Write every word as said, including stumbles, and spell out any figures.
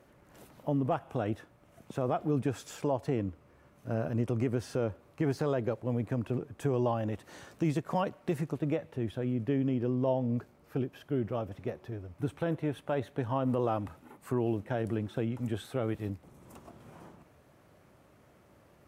on the back plate, so that will just slot in uh, and it'll give us uh, give us a leg up when we come to, to align it. These are quite difficult to get to, so you do need a long Phillips screwdriver to get to them. There's plenty of space behind the lamp for all the cabling, so you can just throw it in.